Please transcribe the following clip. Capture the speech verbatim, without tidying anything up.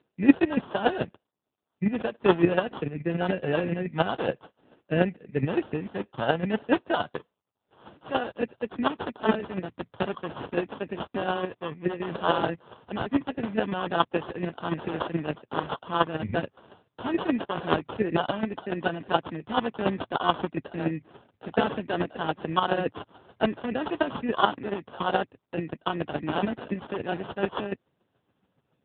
ישן. ישן תביעה שנגדנה אלא מוות. And the notion that time and assist topic. So it's, it's not surprising that the politics is that it's now really high. And I think that there's no more about this in a conversation that's harder. But Tyson was like, too, not only between Democrats and Republicans, but also between progressive Democrats and moderates. And so those of us who aren't really caught up in, on the dynamics in state legislature,